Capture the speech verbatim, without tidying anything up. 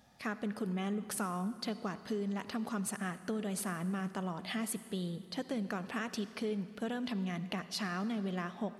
ข้าเป็นคุณแม่ลูกสองเธอกวาดพื้นและทำความสะอาดตู้โดยสารมาตลอดห้าสิบปีเธอตื่นก่อนพระอาทิตย์ขึ้นเพื่อเริ่มทำงานกะเช้าในเวลาหก